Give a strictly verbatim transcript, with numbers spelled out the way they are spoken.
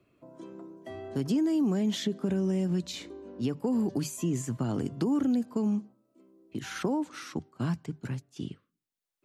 Тоді найменший королевич, якого усі звали Дурником, пішов шукати братів.